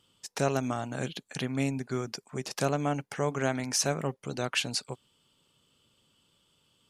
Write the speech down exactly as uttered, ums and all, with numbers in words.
Telemann remained good, with Telemann programming several productions of